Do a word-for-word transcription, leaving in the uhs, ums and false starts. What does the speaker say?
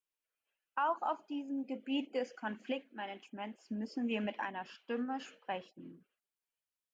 Auch auf diesem Gebiet des Konfliktmanagements müssen wir mit einer Stimme sprechen.